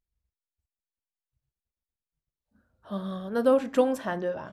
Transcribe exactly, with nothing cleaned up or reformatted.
啊，那都是中餐对吧？